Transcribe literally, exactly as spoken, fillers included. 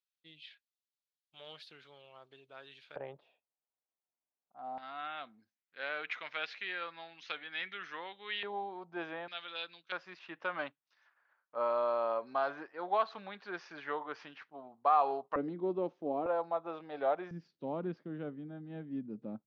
monstros com habilidades diferentes. Ah, é, eu te confesso que eu não sabia nem do jogo e o desenho, na verdade, nunca assisti também. Uh, mas eu gosto muito desses jogos assim, tipo, bah, pra mim God of War é uma das melhores histórias que eu já vi na minha vida, tá?